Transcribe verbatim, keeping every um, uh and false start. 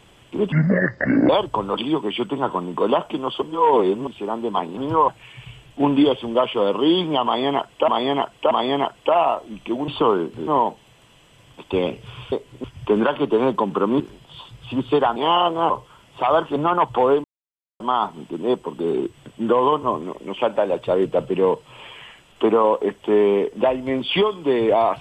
Tiene que ver con los líos que yo tenga con Nicolás, que no son de hoy, no serán de mañana. Un día es un gallo de riña, mañana está, mañana está, mañana está, y que uso de, no, este, tendrá que tener compromiso, sinceramente, saber que no nos podemos más, ¿me entendés? Porque los dos no, no, no salta la chaveta, pero, pero este, la dimensión de